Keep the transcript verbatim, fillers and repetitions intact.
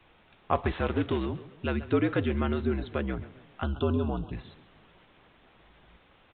A pesar de todo, la victoria cayó en manos de un español, Antonio Montes.